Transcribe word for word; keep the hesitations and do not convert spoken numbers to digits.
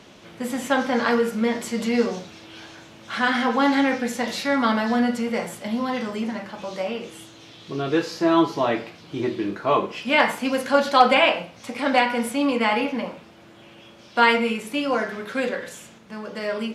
This is something I was meant to do. I'm one hundred percent sure, Mom, I want to do this. And he wanted to leave in a couple days. Well, now this sounds like he had been coached. Yes, he was coached all day to come back and see me that evening by the Sea Org recruiters, the, the elite